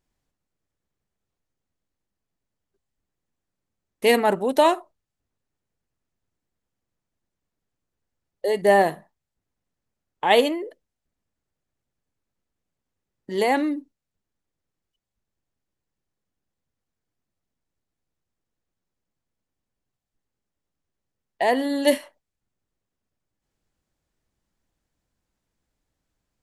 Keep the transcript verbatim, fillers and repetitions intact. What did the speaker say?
ت مربوطة. ايه ده؟ عين. لام. ال.